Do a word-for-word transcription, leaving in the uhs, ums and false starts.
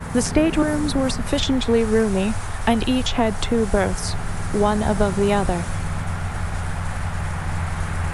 The staterooms were sufficiently roomy, and each had two berths, one above the other.